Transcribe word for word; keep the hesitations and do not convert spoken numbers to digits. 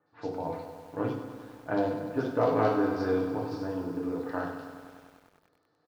football, right? And just that lad is, uh, what's his name in the middle of the park?